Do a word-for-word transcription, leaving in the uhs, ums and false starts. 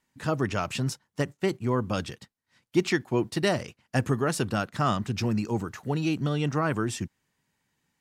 coverage options that fit your budget. Get your quote today at Progressive dot com to join the over twenty-eight million drivers who